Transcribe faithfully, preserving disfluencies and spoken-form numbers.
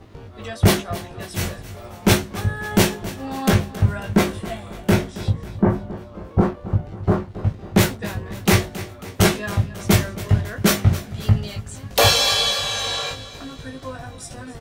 We just went shopping yesterday.